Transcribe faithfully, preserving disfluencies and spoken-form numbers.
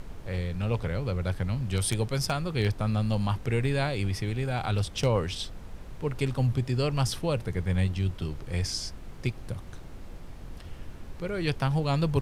Eh, no lo creo, de verdad que no. Yo sigo pensando que ellos están dando más prioridad y visibilidad a los shorts, porque el competidor más fuerte que tiene YouTube es TikTok. Pero ellos están jugando por